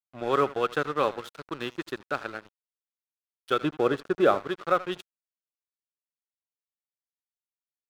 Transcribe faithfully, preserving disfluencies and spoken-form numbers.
ମୋର ବଜାରର ଅବସ୍ଥାକୁ ନେଇକି ଚିନ୍ତା ହେଲାଣି। ଯଦି ପରିସ୍ଥିତି ଆହୁରି ଖରାପ ହେଇଯିବ